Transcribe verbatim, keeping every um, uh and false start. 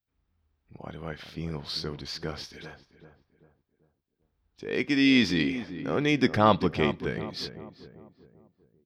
Why do I feel so disgusted? Take it easy. No need to complicate things.